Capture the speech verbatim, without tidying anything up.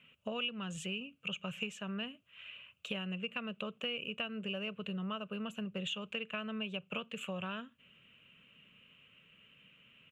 όλοι μαζί προσπαθήσαμε και ανεβήκαμε τότε, ήταν δηλαδή από την ομάδα που ήμασταν οι περισσότεροι, κάναμε για πρώτη φορά